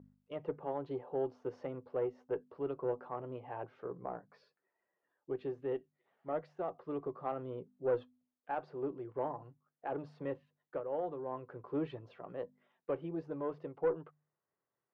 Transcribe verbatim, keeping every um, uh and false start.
anthropology holds the same place that political economy had for Marx, which is that Marx thought political economy was absolutely wrong. Adam Smith got all the wrong conclusions from it, but he was the most important